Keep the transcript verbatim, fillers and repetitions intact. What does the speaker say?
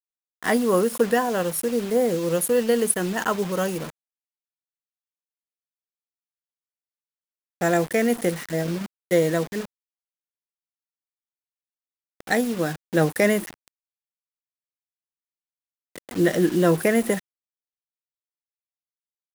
أيوه، ويدخل بيها على رسول الله، ورسول الله اللي سمّاه أبو هريرة. فلو كانت الحيوانات لو كانت أيوه، لو كانت ل لو كانت